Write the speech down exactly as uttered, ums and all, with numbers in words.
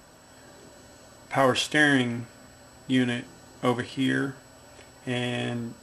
power steering unit over here, and